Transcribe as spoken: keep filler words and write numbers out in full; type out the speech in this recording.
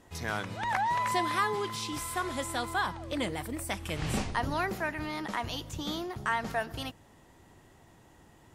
ten. So how would she sum herself up in eleven seconds? I'm Lauren Froderman, I'm eighteen, I'm from Phoenix.